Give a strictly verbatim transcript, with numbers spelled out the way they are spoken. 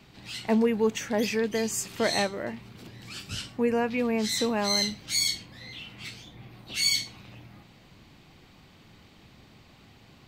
and we will treasure this forever. We love you, Aunt Sue Ellen.